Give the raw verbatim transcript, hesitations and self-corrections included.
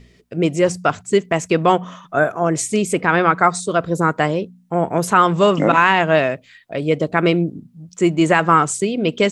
médias sportifs parce que, bon, euh, on le sait, c'est quand même encore sous-représenté. On, on s'en va ouais. vers, euh, il y a de, quand même des avancées, mais qu'est-ce